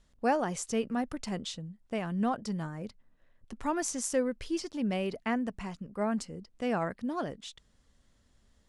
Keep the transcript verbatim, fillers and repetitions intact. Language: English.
Well, I state my pretension, they are not denied. The promises so repeatedly made and the patent granted, they are acknowledged.